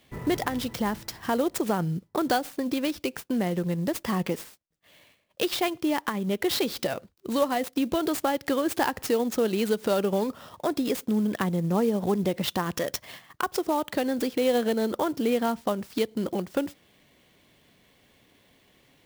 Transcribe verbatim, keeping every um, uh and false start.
Mit Angie Klaft, hallo zusammen und das sind die wichtigsten Meldungen des Tages. Ich schenke dir eine Geschichte. So heißt die bundesweit größte Aktion zur Leseförderung und die ist nun in eine neue Runde gestartet. Ab sofort können sich Lehrerinnen und Lehrer von vierten und fünften